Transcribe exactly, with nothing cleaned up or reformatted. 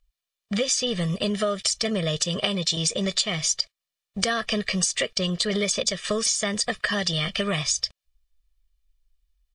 This even involved stimulating energies in the chest, dark and constricting to elicit a false sense of cardiac arrest.